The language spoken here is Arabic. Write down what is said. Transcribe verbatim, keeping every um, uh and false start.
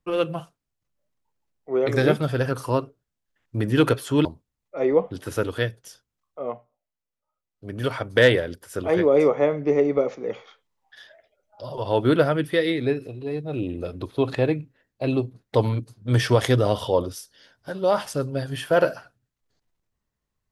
بدل ما ويعمل ايه؟ اكتشفنا في الاخر خالص مديله كبسوله ايوه. للتسلخات، اه. مديله حبايه ايوه للتسلخات. ايوه، هيعمل بيها ايه بقى في الاخر؟ آه، هو بيقول له هعمل فيها ايه، ل- لقينا الدكتور خارج. قال له طب مش واخدها خالص. قال له احسن، ما مش فارقه.